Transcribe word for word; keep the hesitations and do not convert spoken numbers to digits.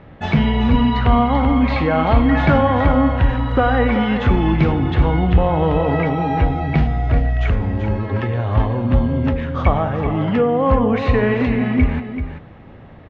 情长相守，在一处永愁梦。除了你，还有谁？